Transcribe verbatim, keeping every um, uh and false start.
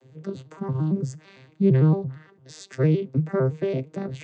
those prongs, you know, straight and perfect. I was